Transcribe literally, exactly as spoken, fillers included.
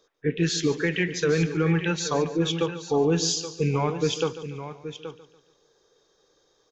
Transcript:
It is located seven kilometers southwest of Cowes in northwest of in northwest of